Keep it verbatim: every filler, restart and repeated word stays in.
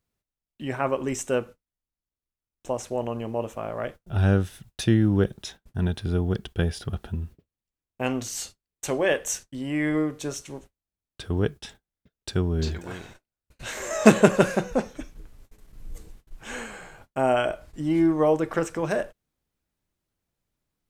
you have at least a plus one on your modifier, right? I have two wit, and it is a wit-based weapon. And to wit, you just... To wit, to woo. To woo. uh, you rolled a critical hit.